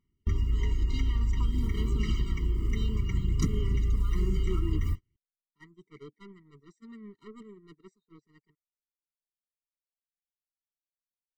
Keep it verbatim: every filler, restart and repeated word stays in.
عندي كاريكا من المدرسة، من أول المدرسة خلاص أنا كان